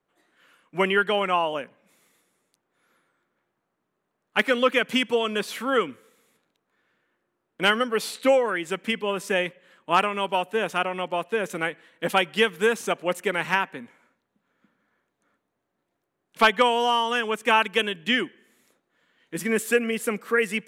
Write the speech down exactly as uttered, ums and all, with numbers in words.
when you're going all in. I can look at people in this room, and I remember stories of people that say, well, I don't know about this, I don't know about this, and I, if I give this up, what's going to happen? If I go all in, what's God going to do? He's going to send me some crazy